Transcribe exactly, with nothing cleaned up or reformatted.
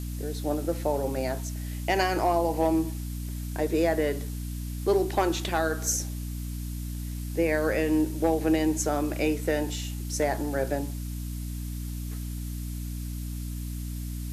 There's one of the photo mats. And on all of them, I've added little punched hearts there and woven in some eighth inch satin ribbon.